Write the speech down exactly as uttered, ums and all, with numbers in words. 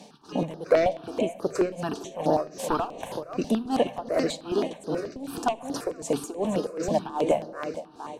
Und dann diskutieren wir vorab, wie immer an dieser Stelle, so den Auftakt von der Session mit unseren beiden